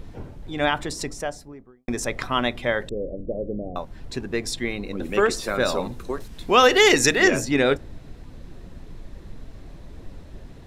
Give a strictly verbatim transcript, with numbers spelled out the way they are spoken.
You know, after successfully bringing this iconic character of Gargamel to the big screen in well, the first film. So important. Well, it is. It is. Yeah. You know.